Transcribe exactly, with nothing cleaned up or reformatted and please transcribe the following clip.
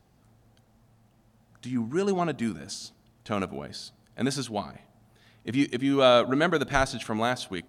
Do you really want to do this? Tone of voice. And this is why. If you, if you uh, remember the passage from last week,